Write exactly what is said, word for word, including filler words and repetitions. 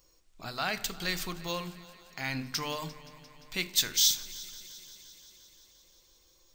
I like to play football and draw pictures.